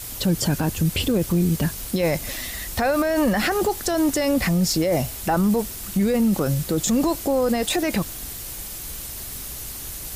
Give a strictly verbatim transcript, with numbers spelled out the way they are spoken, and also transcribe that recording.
절차가 좀 필요해 보입니다. 예. 다음은 한국전쟁 당시에 남북 유엔군 또 중국군의 최대 격